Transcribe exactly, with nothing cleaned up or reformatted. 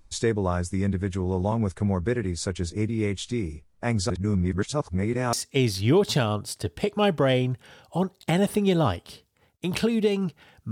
stabilize the individual along with comorbidities such as A D H D, anxiety. This is your chance to pick my brain on anything you like, including